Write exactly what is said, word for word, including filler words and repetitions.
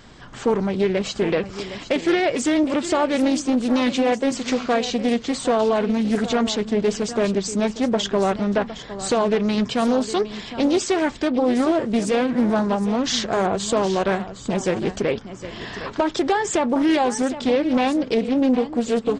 foruma yerleştirilir. Efire zeng vurup sual vermek isteyen dinleyicilerden ise çok xahiş edirik ki suallarını yığacağım şekilde seslendirsinler ki başkalarının da sual verme imkanı olsun. İndi ise hafta boyu bize ünvanlanmış e, suallara nəzər yetirək. Bakıdan Səbuhi yazır ki, mən evi min doqquz yüz